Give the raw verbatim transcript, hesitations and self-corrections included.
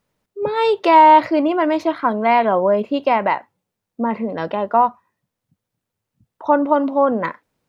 ไม่แก คือนี่มันไม่ใช่ครั้งแรกแล้วเว้ย ที่แกแบบมาถึงแล้วแกก็ พ่น ๆ ๆ น่ะ